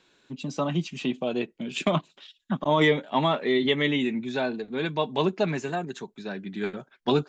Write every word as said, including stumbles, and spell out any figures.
için sana hiçbir şey ifade etmiyor şu an. Ama ye ama, eee, yemeliydin, güzeldi. Böyle ba balıkla mezeler de çok güzel gidiyor. Balık